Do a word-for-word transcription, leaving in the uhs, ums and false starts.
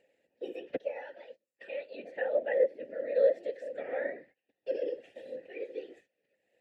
Yeah, like, can't you tell by the super realistic scar? But it makes